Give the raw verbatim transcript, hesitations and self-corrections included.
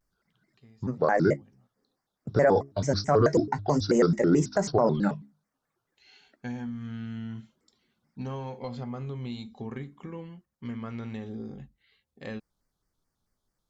Que es vale. Bueno. Pero, ¿hasta ahora tú has conseguido entrevistas o aún no? Um, no, o sea, mando mi currículum, me mandan el, el